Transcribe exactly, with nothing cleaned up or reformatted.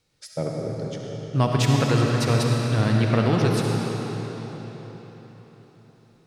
стартовая точка. Ну а почему тогда захотелось э, не продолжить?